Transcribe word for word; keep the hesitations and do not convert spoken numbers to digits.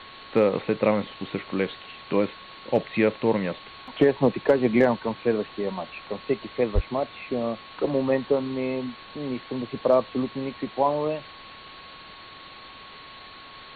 след равенството срещу Левски. Тоест опция второ място. Честно ти кажа, гледам към следващия матч. Към всеки следващ матч. Към момента не, не искам да си правя абсолютно никакви планове.